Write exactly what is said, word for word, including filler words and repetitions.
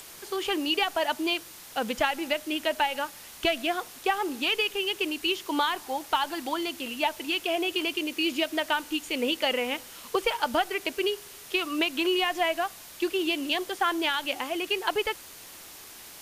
Social media पर अपने विचार भी व्यक्त नहीं कर पाएगा? क्या यह क्या हम ये देखेंगे कि नीतीश कुमार को पागल बोलने के लिए या फिर ये कहने के लिए कि नीतीश जी अपना काम ठीक से नहीं कर रहे हैं, उसे अभद्र टिप्पणी के में गिन लिया जाएगा? क्योंकि ये नियम तो सामने आ गया है, लेकिन अभी तक